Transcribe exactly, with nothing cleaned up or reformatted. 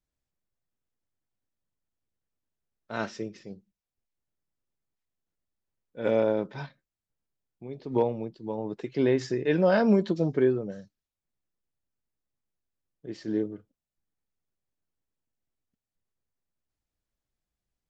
Ah, sim, sim. Ah, pá, muito bom, muito bom. Vou ter que ler esse. Ele não é muito comprido, né? Esse livro.